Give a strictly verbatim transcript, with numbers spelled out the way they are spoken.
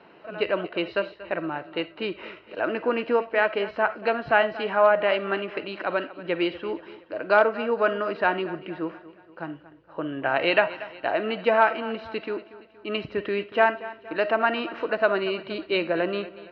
jedhamu keessas hirmaatteetti. Kilabni kun Itoophiyaa keessa gama saayinsii hawaa daa'immanii fedhii qaban jabeessuu gargaaruu fi hubannoo isaanii guddisuuf kan hundaa'edha. Daa'imni jaha instituutichaan filatamanii fudhatamaniitii eegalanii